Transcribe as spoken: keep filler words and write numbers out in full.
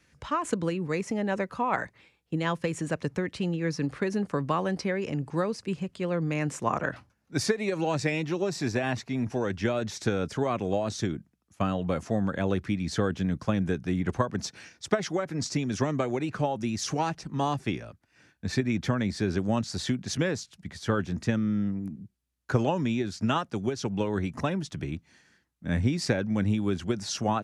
possibly racing another car. He now faces up to thirteen years in prison for voluntary and gross vehicular manslaughter. The city of Los Angeles is asking for a judge to throw out a lawsuit filed by a former L A P D sergeant who claimed that the department's special weapons team is run by what he called the SWAT mafia. The city attorney says it wants the suit dismissed because Sergeant Tim Colomi is not the whistleblower he claims to be. Uh, he said when he was with SWAT